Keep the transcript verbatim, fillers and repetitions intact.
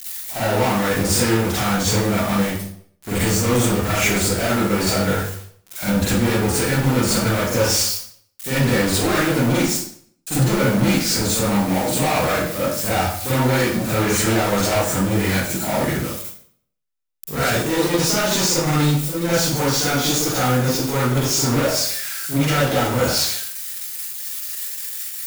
all along, right, in the city of time, saving that money, because those are the pressures that everybody's under. And to be able to implement something like this in days, or even weeks, to do it in weeks is phenomenal as well, right? But yeah, don't wait until you're three hours out from meeting it to call you, though. Right, it, it's not just the money, I mean, that's important, it's not just the time, that's important, but it's the risk. We drive down risk.